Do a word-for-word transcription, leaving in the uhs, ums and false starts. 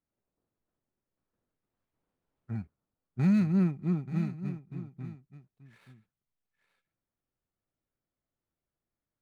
うん。うんうんうんうんうんうんうんうんうんうん。